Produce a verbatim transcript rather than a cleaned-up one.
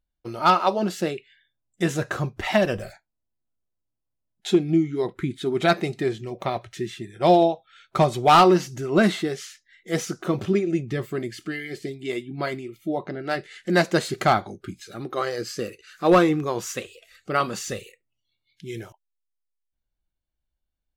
I, I want to say is a competitor to New York pizza, which I think there's no competition at all. Cause while it's delicious, it's a completely different experience. And yeah, you might need a fork and a knife. And that's the Chicago pizza. I'm going to go ahead and say it. I wasn't even going to say it, but I'm going to say it, you know.